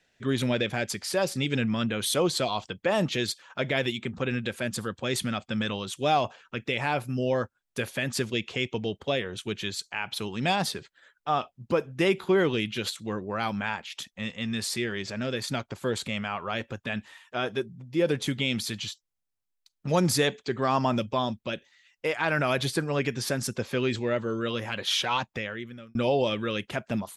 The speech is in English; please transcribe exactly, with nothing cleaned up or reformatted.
The reason why they've had success, and even Edmundo Sosa off the bench, is a guy that you can put in a defensive replacement up the middle as well. Like, they have more defensively capable players, which is absolutely massive. Uh, but they clearly just were, were outmatched in, in this series. I know they snuck the first game out, right? But then uh, the, the other two games, to just one zip, DeGrom on the bump. But it, I don't know. I just didn't really get the sense that the Phillies were ever really had a shot there, even though Nola really kept them